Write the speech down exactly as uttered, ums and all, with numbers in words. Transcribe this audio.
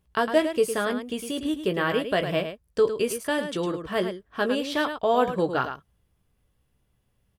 अगर किसान किसी भी किनारे पर है तो इसका जोड़फल हमेशा ऑड होगा।